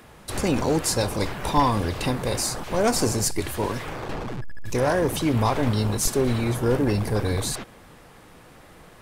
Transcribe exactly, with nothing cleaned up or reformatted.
Playing old stuff like Pong or Tempest. What else is this good for? There are a few modern games that still use rotary encoders.